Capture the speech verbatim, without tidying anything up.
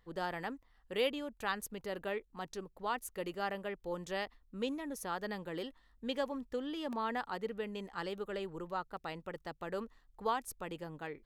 உதாரணம், ரேடியோ டிரான்ஸ்மிட்டர்கள் மற்றும் குவார்ட்ஸ் கடிகாரங்கள் போன்ற மின்னணு சாதனங்களில் மிகவும் துல்லியமான அதிர்வெண்ணின் அலைவுகளை உருவாக்க பயன்படுத்தப்படும் குவார்ட்ஸ் படிகங்கள்.